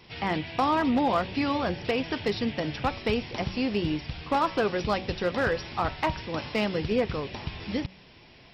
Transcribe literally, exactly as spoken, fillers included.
and far more fuel and space efficient than truck-based S U Vs. Crossovers like the Traverse are excellent family vehicles. This